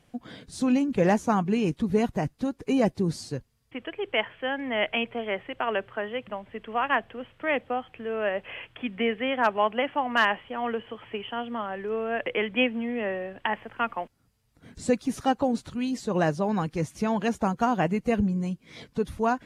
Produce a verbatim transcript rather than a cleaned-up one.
souligne que l'Assemblée est ouverte à toutes et à tous. C'est toutes les personnes euh, intéressées par le projet, donc c'est ouvert à tous, peu importe là, euh, qui désirent avoir de l'information là, sur ces changements-là, est le bienvenu euh, à cette rencontre. Ce qui sera construit sur la zone en question reste encore à déterminer. Toutefois,